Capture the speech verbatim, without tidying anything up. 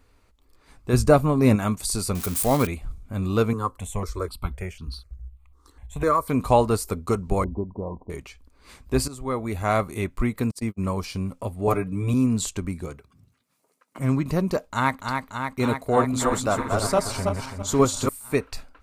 There's definitely an emphasis on conformity and living up to social expectations. So they often call this the good boy, good girl stage. This is where we have a preconceived notion of what it means to be good. And we tend to act, act, act in accordance with that perception so as to fit